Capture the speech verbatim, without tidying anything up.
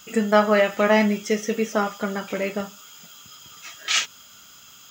गंदा होया पड़ा है, नीचे से भी साफ करना पड़ेगा।